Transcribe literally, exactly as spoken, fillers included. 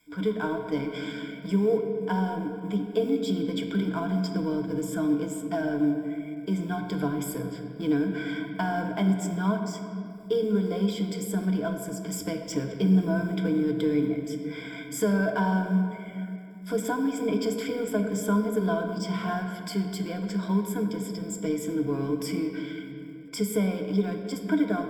Put it out there. Your um, the energy that you're putting out into the world with a song is um, is not divisive, you know, um, and it's not in relation to somebody else's perspective in the moment when you're doing it. So um, for some reason, it just feels like the song has allowed me to have to to be able to hold some dissident space in the world to to say, you know, just put it out